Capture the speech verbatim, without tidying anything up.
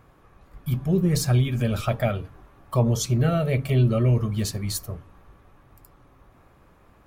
Y pude salir del jacal, como si nada de aquel dolor hubiese visto.